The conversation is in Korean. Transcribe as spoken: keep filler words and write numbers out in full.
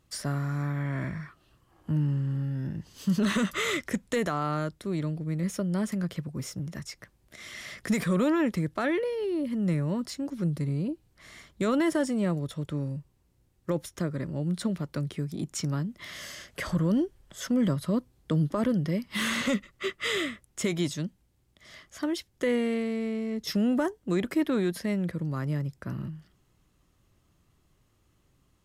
살 음 그때 나도 이런 고민을 했었나 생각해보고 있습니다 지금. 근데 결혼을 되게 빨리 했네요 친구분들이. 연애 사진이야 뭐 저도 럽스타그램 엄청 봤던 기억이 있지만 결혼? 스물여섯? 너무 빠른데? 제 기준 삼십 대 중반? 뭐 이렇게 해도 요새는 결혼 많이 하니까.